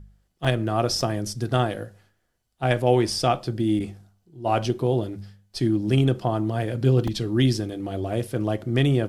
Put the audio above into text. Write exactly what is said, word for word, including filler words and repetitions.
I am not a science denier. I have always sought to be logical and to lean upon my ability to reason in my life. And like many a